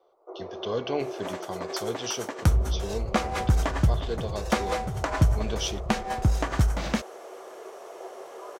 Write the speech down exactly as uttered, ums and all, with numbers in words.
Die Bedeutung für die pharmazeutische Produktion wird in der Fachliteratur unterschiedlich.